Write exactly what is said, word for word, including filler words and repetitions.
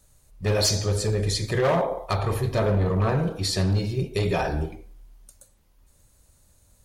Della situazione che si creò approfittarono i Romani, i Sanniti e i Galli.